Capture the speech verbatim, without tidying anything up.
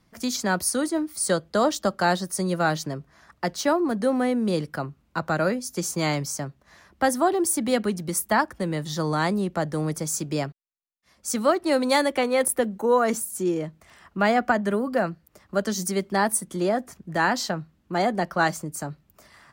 Практично обсудим все то, что кажется неважным, о чем мы думаем мельком, а порой стесняемся. Позволим себе быть бестактными в желании подумать о себе. Сегодня у меня наконец-то гости. Моя подруга, вот уже девятнадцать лет, Даша, моя одноклассница.